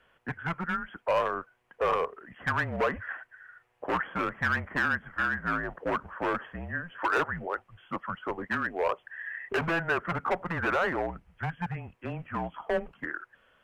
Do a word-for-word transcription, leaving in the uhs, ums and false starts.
exhibitors are uh, hearing life. Of course, uh, hearing care is very, very important for our seniors, for everyone who suffers from a hearing loss. And then uh, for the company that I own, Visiting Angels Home Care.